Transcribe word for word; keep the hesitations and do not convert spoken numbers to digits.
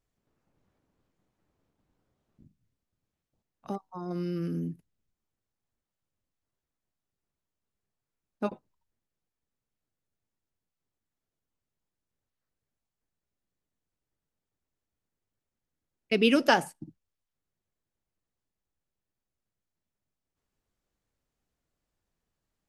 Um, no, ¿de virutas?